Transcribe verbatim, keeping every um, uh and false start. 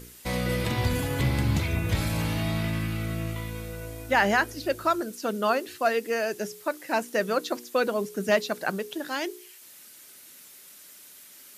Ja, herzlich willkommen zur neuen Folge des Podcasts der Wirtschaftsförderungsgesellschaft am Mittelrhein.